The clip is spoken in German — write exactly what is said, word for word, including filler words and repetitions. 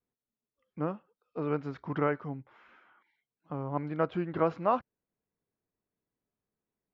Ne? Also wenn sie ins Q drei kommen. Äh, haben die natürlich einen krassen Nachteil.